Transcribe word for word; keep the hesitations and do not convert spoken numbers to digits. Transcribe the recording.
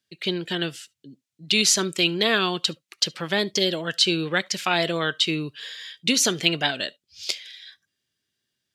you can kind of do something now to, to prevent it or to rectify it or to do something about it.